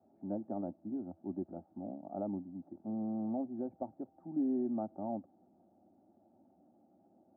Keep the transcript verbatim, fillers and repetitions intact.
une alternative au déplacement, à la mobilité. On envisage partir tous les matins.